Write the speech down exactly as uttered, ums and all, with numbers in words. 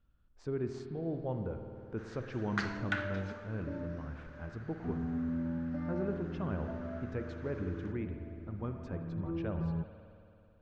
So it is small wonder that such a one becomes known early in life as a bookworm. As a little child, he takes readily to reading and won't take to much else.